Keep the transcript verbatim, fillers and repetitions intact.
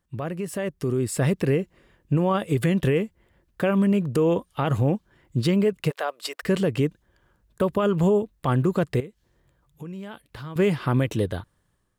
ᱵᱟᱨᱜᱮᱥᱟᱭ ᱛᱩᱨᱩᱭ ᱥᱟᱹᱦᱤᱛ ᱨᱮ ᱱᱚᱣᱟ ᱤᱵᱷᱮᱱᱴ ᱨᱮ ᱠᱨᱟᱢᱱᱤᱠ ᱫᱚ ᱟᱨᱦᱚᱸ ᱡᱮᱜᱮᱫ ᱠᱷᱮᱛᱟᱵ ᱡᱤᱛᱠᱟᱹᱨ ᱞᱟᱹᱜᱤᱫ ᱴᱳᱯᱟᱞᱵᱷᱳ ᱯᱟᱹᱰᱩ ᱠᱟᱛᱮ ᱩᱱᱤᱭᱟᱜ ᱴᱷᱟᱣᱮ ᱦᱟᱢᱮᱴ ᱞᱮᱫᱟ ᱾